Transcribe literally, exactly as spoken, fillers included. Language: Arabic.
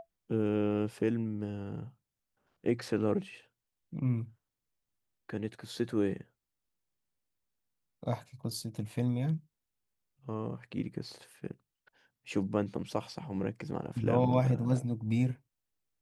آه فيلم آه اكس لارج. امم كانت قصته ايه؟ احكي قصة الفيلم يعني. اه احكي لي قصة الفيلم. شوف بقى انت مصحصح ومركز مع اللي الافلام هو واحد ولا؟ وزنه كبير،